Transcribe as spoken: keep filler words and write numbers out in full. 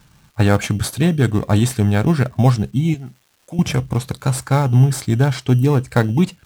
а я вообще быстрее бегаю, а если у меня оружие, можно и куча, просто каскад мыслей, да, что делать, как быть.